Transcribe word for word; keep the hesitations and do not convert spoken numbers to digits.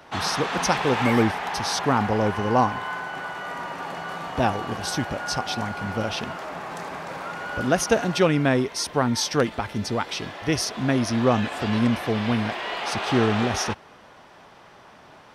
who slipped the tackle of Malouf to scramble over the line. Bell with a super touchline conversion. But Leicester and Johnny May sprang straight back into action. This mazy run from the informed winger securing Leicester